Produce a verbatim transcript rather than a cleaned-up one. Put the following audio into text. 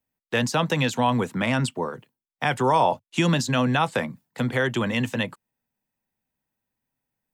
then something is wrong with man's word. After all, humans know nothing compared to an infinite